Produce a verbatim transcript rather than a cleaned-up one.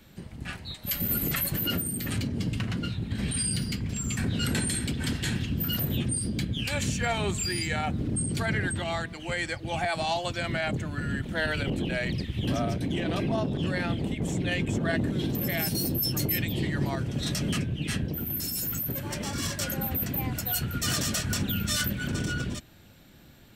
This shows the uh, predator guard the way that we'll have all of them after we repair them today. Uh, again, up off the ground, keep snakes, raccoons, cats from getting to your markers.